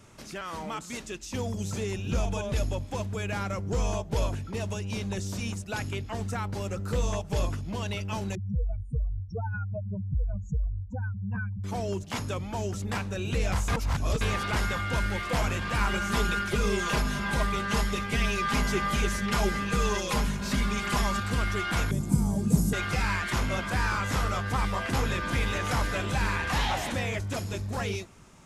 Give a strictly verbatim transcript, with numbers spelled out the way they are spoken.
Jones. My bitch a choosy lover, never fuck without a rubber. Never in the sheets like it on top of the cover. Money on the drive a compressor. Top notch hoes get the most, not the less. Us ass like the fuck for forty dollars in the club. Fucking up the game, bitch, it gets no love. She be cross country, giving all that she got. A thousand a papa pulling pillies off the lot. I smashed up the grave.